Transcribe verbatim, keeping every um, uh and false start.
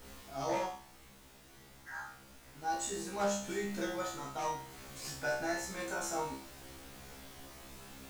Ало? Значи взимаш той и тръгваш натам. С петнайсет метра съм